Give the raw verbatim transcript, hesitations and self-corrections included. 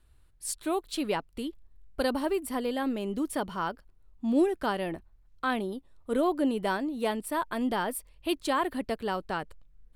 स्ट्रोकची व्याप्ती, प्रभावित झालेला मेंदूचा भाग, मूळ कारण आणि रोगनिदान यांचा अंदाज हे चार घटक लावतात.